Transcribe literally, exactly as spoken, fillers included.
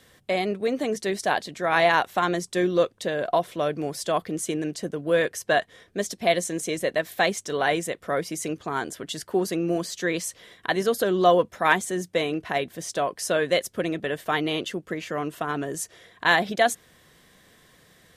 And when things do start to dry out, farmers do look to offload more stock and send them to the works. But Mister Patterson says that they've faced delays at processing plants, which is causing more stress. Uh, there's also lower prices being paid for stock, so that's putting a bit of financial pressure on farmers. Uh, he does